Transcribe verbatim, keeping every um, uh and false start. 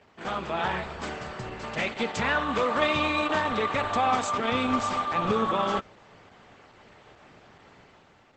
Come back, take your tambourine and your guitar strings and move on.